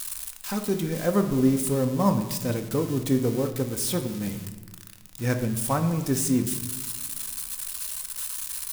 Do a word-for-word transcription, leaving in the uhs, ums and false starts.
How could you ever believe for a moment that a goat would do the work of a servant maid? You have been finely deceived.